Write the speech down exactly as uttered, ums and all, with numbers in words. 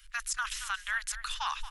That's not thunder, it's a cough.